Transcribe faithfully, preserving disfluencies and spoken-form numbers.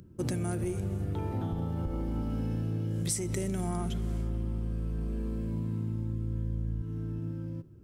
de ma vie, puis c'était noir.